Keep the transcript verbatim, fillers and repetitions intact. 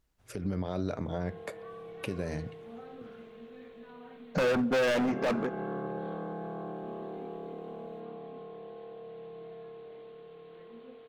فيلم معلق معاك كده يعني. طيب يعني طب